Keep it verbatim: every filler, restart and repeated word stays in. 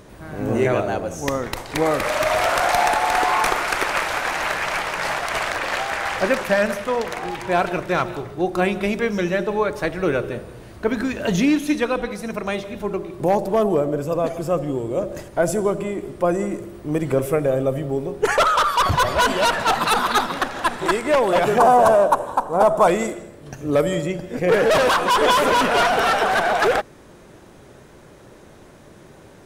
Diego Navas. Word, word. अच्छा fans तो प्यार करते हैं आपको, वो कहीं कहीं पे मिल जाए तो वो एक्साइटेड हो जाते हैं। कभी कोई अजीब सी जगह पे किसी ने फरमाइश की फोटो की? बहुत बार हुआ है मेरे साथ, आपके साथ भी होगा। ऐसे होगा कि पाजी मेरी गर्लफ्रेंड है, आई लव यू बोल दो। ये क्या हो गया भाई? Love you ji.